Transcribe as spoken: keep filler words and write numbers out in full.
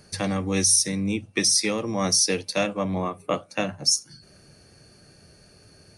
تنوع سنی بسیار موثرتر و موفقتر هستند.